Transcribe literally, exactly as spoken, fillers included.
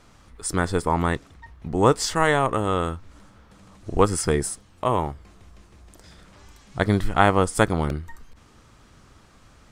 Smash Test All Might. But let's try out uh what's his face? Oh, I can I have a second one.